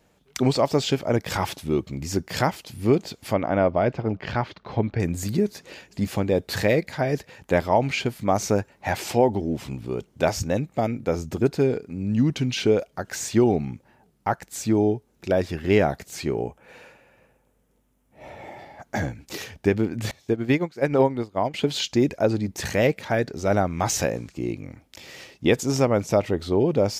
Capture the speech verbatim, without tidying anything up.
muss auf das Schiff eine Kraft wirken. Diese Kraft wird von einer weiteren Kraft kompensiert, die von der Trägheit der Raumschiffmasse hervorgerufen wird. Das nennt man das dritte Newtonsche Axiom. Aktio gleich Reaktio. Der, Be- der Bewegungsänderung des Raumschiffs steht also die Trägheit seiner Masse entgegen. Jetzt ist es aber in Star Trek so, dass